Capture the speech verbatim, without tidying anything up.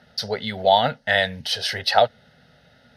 what you want and just reach out.